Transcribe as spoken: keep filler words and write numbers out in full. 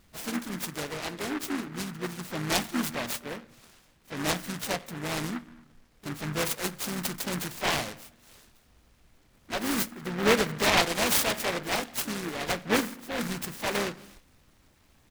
thinking together, I'm going to read with you from Matthew's Gospel, from Matthew chapter one, and from verse eighteen to twenty-five. I think the Word of God, and as such I would like to, I'd like for you to follow